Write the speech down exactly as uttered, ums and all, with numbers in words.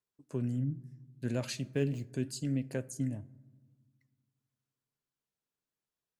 toponyme de l'archipel du Petit-Mécatina.